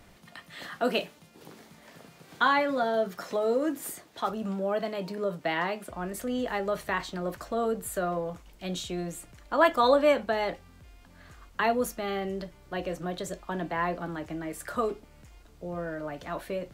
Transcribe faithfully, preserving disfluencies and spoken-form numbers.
Okay, I love clothes probably more than I do love bags. Honestly, I love fashion, I love clothes, so, and shoes. I like all of it, but I will spend like as much as on a bag on like a nice coat or like outfit